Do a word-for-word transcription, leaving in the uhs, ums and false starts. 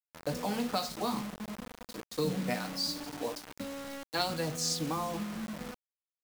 that only cost one, so two pairs of water. Now that small